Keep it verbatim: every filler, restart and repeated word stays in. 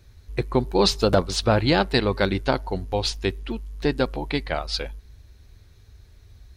È composta da svariate località composte tutte da poche case.